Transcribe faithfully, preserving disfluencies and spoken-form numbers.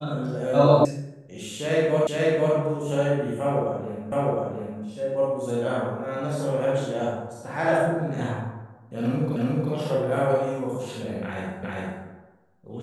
اه. الشاي برضو شاي بيفوق يعني بيفوق يعني الشاي برضو زي القهوة. انا عن نفسي ما بحبش القهوة، استحالة افوق من قهوة. يعني ممكن ممكن اشرب القهوة دي واخش انام عادي عادي.